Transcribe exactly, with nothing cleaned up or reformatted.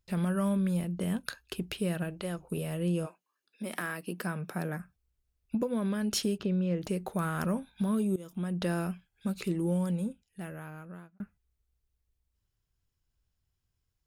Tamaron mia dek ki piera dek wi ariyo me a ki Kampala. Boma man tye ki myel te kwaro ma oywek mada ma kilwongo ni Laragaraga.